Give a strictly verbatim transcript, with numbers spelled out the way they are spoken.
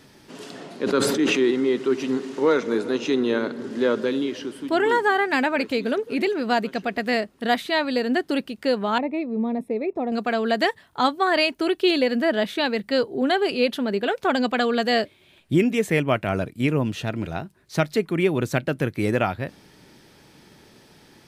பொருளாதார நடவடிக்கைகளும் இதில் விவாதிக்கப்பட்டது. ரஷ்யாவிலிருந்து துருக்கிக்கு வாடகை விமான சேவை தொடங்கப்பட உள்ளது. அவ்வாறே துருக்கியிலிருந்து ரஷ்யாவிற்கு உணவு ஏற்றுமதிகளும் தொடங்கப்பட உள்ளது. இந்திய செயல்பாட்டாளர் ஈரோம் ஷர்மிளா சர்ச்சைக்குரிய ஒரு சட்டத்திற்கு எதிராக